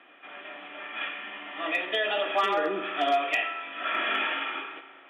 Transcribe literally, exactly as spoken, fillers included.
Um, is there another flower? Oh, okay.